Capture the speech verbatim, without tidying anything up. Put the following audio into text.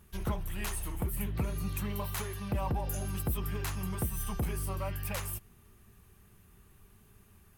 Komplett, du willst mit blinden Dreamer faken, aber um mich zu hitten, müsstest du Pisser dein Text